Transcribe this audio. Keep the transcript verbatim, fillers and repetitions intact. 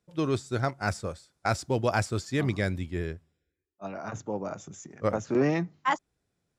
درسته هم اساس. اسباب و اساسیه میگن دیگه. آره اسباب و اساسیه. آره. پس ببین